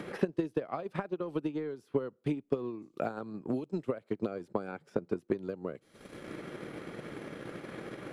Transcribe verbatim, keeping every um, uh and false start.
is there. I've had it over the years where people um, wouldn't recognise my accent as being Limerick.